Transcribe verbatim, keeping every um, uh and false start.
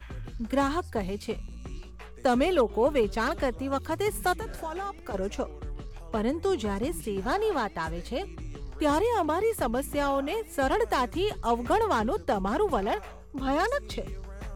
ગ્રાહક કહે છે, તમે લોકો વેચાણ કરતી વખતે સતત ફોલો-અપ કરો છો, પરંતુ જ્યારે સેવાની વાત આવે છે, ત્યારે અમારી સમસ્યાઓને સરળતાથી અવગણવાનું તમારું વલણ ભયાનક છે.